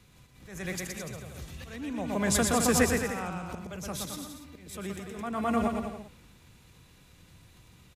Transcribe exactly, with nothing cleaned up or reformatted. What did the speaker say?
Desde el exterior. Por ahí mismo comenzó entonces esta conversación, solitario, mano a mano.